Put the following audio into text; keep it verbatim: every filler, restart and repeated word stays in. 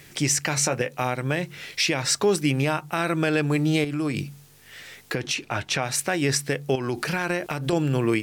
închis casa de arme și a scos din ea armele mâniei lui, căci aceasta este o lucrare a Domnului,